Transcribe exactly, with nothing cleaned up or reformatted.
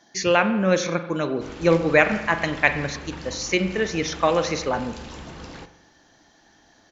L'islam no és reconegut i el govern ha tancat mesquites, centres i escoles islàmiques.